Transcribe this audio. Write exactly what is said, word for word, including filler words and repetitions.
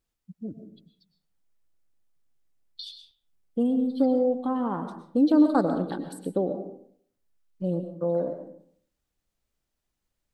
現状が、現状のカードを見たんですけど、えっと、